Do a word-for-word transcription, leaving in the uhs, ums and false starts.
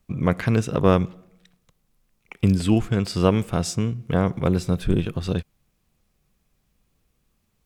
Man kann es aber insofern zusammenfassen, ja, weil es natürlich auch, sag ich,